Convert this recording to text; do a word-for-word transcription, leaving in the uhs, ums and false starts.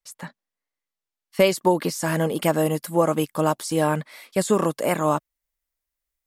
Facebookissa hän on ikävöinyt vuoroviikkolapsiaan ja surrut eroa